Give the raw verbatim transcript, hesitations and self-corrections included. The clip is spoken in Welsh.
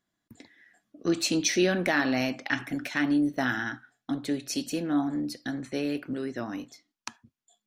Wyt ti'n trio'n galed ac yn canu'n dda, ond dwyt ti dim ond yn ddeg mlwydd oed.